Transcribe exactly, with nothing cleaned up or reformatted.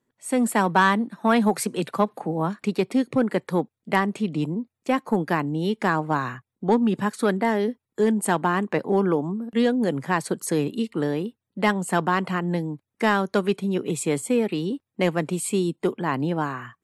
ซึ่งชาวบ้านหนึ่งร้อยหกสิบเอ็ดครอบครัวที่จะถูกผลกระทบด้านที่ดินจากโครงการนี้กล่าวว่าบ่มีภาคส่วนใดเอิ้นชาวบ้านไปโอ้หลมเรื่องเงินค่าชดเชยอีกเลยดังชาวบ้านท่านหนึ่งกล่าวต่อวิทยุเอเชียเสรีในวันที่สี่ตุลานี้ว่า